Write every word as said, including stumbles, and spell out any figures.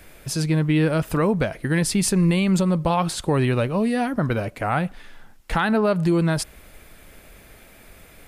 This is going to be a throwback. You're going to see some names on the box score that you're like, oh yeah, I remember that guy. Kind of love doing that.